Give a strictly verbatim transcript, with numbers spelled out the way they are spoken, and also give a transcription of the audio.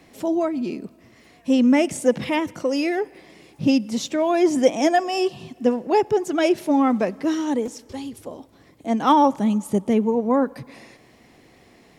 for you. He makes the path clear. He destroys the enemy. The weapons may form, but God is faithful in all things that they will work